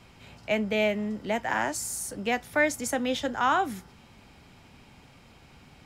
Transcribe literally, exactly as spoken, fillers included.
And then, let us get first the summation of